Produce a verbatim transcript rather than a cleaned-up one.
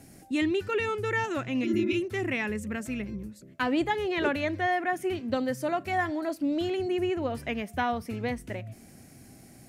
y el mico-león dorado en el de veinte reales brasileños. Habitan en el oriente de Brasil, donde solo quedan unos mil individuos en estado silvestre.